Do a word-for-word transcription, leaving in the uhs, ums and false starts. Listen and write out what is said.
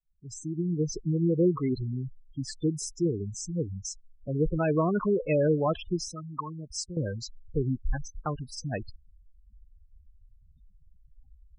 Receiving this amiable greeting, he stood still in silence, and with an ironical air watched his son going upstairs till he passed out of sight.